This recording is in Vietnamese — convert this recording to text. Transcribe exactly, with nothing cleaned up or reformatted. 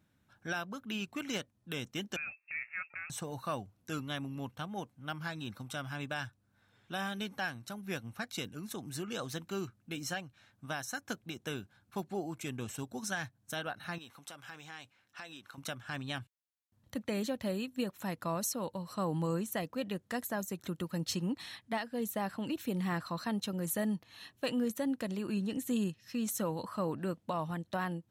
là bước đi quyết liệt để tiến tới sổ hộ khẩu từ ngày mùng một tháng một năm hai nghìn không trăm hai mươi ba, là nền tảng trong việc phát triển ứng dụng dữ liệu dân cư, định danh và xác thực điện tử phục vụ chuyển đổi số quốc gia giai đoạn hai nghìn không trăm hai mươi hai đến hai nghìn không trăm hai mươi lăm. Thực tế cho thấy việc phải có sổ hộ khẩu mới giải quyết được các giao dịch thủ tục hành chính đã gây ra không ít phiền hà khó khăn cho người dân. Vậy người dân cần lưu ý những gì khi sổ hộ khẩu được bỏ hoàn toàn